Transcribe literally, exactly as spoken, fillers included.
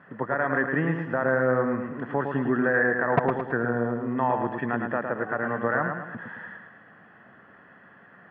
după care am reprins, dar forcing-urile care au fost nu au avut finalitatea pe care ne-o doream.